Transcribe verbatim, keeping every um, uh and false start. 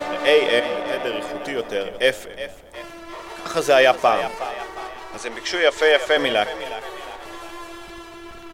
ל-איי איי בתדר איכותי יותר, F. ככה זה היה פעם. אז הם ביקשו יפה יפה מילה.